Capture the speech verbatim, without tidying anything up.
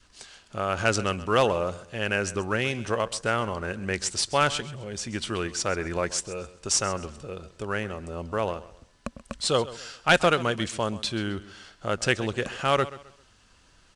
uh, has an umbrella, and as the rain drops down on it and makes the splashing noise, he gets really excited. He likes the, the sound of the, the rain on the umbrella. So I thought it might be fun to uh, take a look at how to